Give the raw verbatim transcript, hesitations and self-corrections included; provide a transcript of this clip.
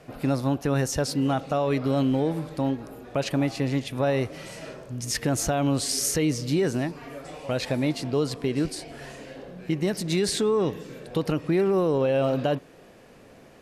Porque nós vamos ter o recesso do Natal e do Ano Novo, então praticamente a gente vai descansarmos seis dias, né? Praticamente doze períodos. E dentro disso, estou tranquilo, é, dá